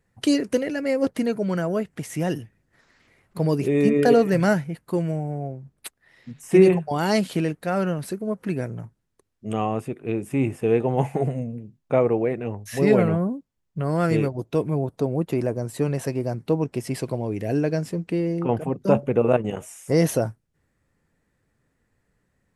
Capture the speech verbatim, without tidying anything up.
Que tener la media voz tiene como una voz especial, como distinta a los Eh, demás. Es como, tiene sí, como ángel el cabro, no sé cómo explicarlo. no, sí, eh, sí, se ve como un cabro bueno, muy ¿Sí o bueno. no? No, a mí me Sí, gustó, me gustó mucho. Y la canción esa que cantó, porque se hizo como viral la canción que cantó. confortas pero dañas. Esa.